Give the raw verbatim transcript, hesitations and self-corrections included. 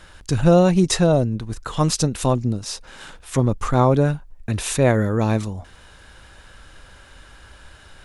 To her he turned with constant fondness from a prouder and fairer rival.